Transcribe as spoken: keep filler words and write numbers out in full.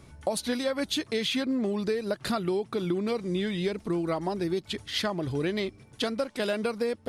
Australia ਵਿੱਚ Asian ਮੂਲ ਦੇ ਲੱਖਾਂ ਲੋਕ ਲੂਨਰ ਨਿਊ ਈਅਰ ਪ੍ਰੋਗਰਾਮਾਂ ਦੇ ਵਿੱਚ ਸ਼ਾਮਲ ਹੋ ਰਹੇ ਨੇ। ਚੰਦਰ ਕੈਲੰਡਰ ਦੇ